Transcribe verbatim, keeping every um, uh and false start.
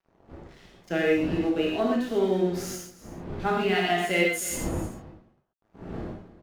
So we will be on the tools, pumping out assets,